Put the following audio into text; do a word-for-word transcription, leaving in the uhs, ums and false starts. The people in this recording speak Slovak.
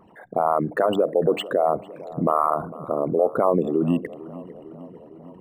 A každá pobočka má lokálnych ľudí,